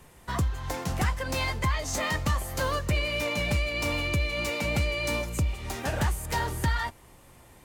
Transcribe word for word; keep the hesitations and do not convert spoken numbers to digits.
Как мне дальше поступить? Рассказать.